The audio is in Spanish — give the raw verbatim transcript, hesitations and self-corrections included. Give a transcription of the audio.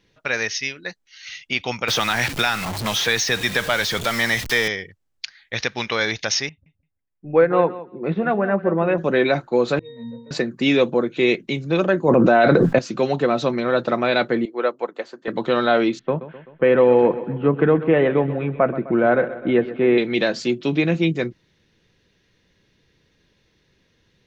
predecible y con personajes planos. No sé si a ti te pareció también este, este punto de vista así. Bueno, es una buena forma de poner las cosas en sentido, porque intento recordar así como que más o menos la trama de la película, porque hace tiempo que no la he visto, pero yo creo que hay algo muy particular y es que, mira, si tú tienes que intentar